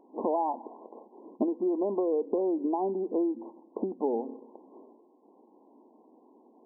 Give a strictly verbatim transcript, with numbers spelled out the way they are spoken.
collapsed. And if you remember, it buried ninety-eight people.